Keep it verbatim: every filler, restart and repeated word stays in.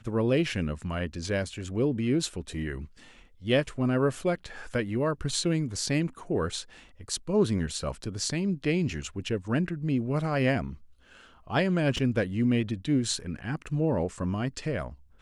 the relation of my disasters will be useful to you. Yet when I reflect that you are pursuing the same course, exposing yourself to the same dangers which have rendered me what I am, I imagine that you may deduce an apt moral from my tale.